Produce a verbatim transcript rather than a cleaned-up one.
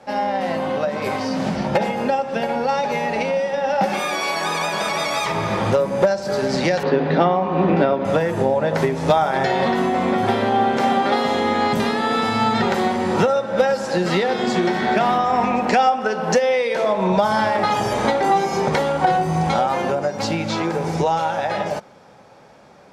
Ain't nothing like it here. The best is yet to come. Now babe, won't it be fine? The best is yet to come. Come the day you're mine. I'm gonna teach you to fly.